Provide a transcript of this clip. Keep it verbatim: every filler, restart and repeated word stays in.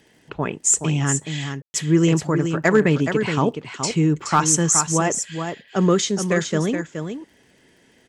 points. points. And, and it's really it's important really for everybody, for everybody to, get help to process, process what, what emotions, emotions they're feeling. They're feeling.